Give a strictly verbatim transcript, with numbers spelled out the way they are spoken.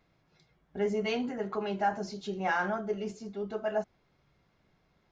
Presidente del Comitato Siciliano dell'Istituto per la